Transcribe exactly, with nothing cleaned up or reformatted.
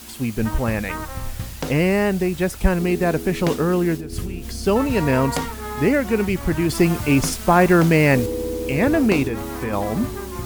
we've been planning. And they just kind of made that official earlier this week. Sony announced they are going to be producing a Spider-Man animated film